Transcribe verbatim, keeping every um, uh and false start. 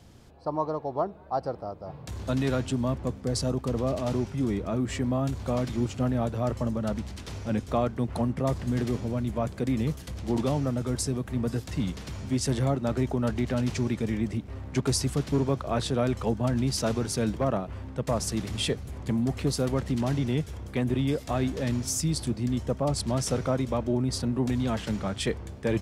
સમગ્ર કૌભાંડ આચરતા હતા. અન્ય રાજ્યોમાં પગપેસારો કરવા આરોપીઓએ આયુષ્યમાન કાર્ડ યોજનાને આધાર પણ બનાવી અને કાર્ડનો કોન્ટ્રાક્ટ મેળવ્યો હોવાની વાત કરીને ગુડગાંવના નગરસેવકની મદદથી વીસ હજાર નાગરિકોના ડેટાની ચોરી કરી લીધી. જોકે સિફતપૂર્વક આચરાયેલ કૌભાંડની સાયબર સેલ દ્વારા તપાસ થઈ રહી છે. તેમ મુખ્ય સર્વરથી માંડીને કેન્દ્રીય આઈએનસી સુધીની તપાસમાં સરકારી બાબુઓની સંડોવણીની આશંકા છે. ત્યારે